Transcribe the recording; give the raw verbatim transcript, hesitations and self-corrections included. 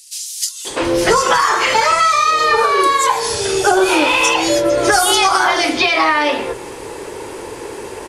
Come back! The Water Jedi!